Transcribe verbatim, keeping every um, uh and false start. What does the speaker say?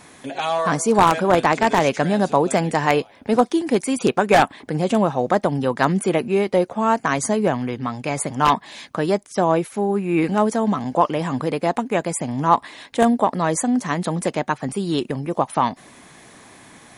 彭斯話佢為大家帶嚟咁樣嘅保證就係美國堅決支持北約，並且將會毫不動搖咁致力於對跨大西洋聯盟嘅承諾。佢一再呼籲歐洲盟國履行佢哋嘅北約嘅承諾，將國內生產總值嘅百分之二用於國防。